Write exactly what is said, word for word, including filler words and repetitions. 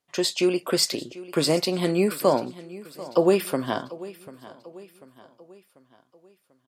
Actress Julie Christie presenting her new film, Away From Her.